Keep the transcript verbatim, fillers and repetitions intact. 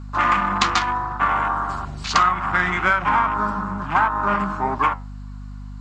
Something that happened, happened for the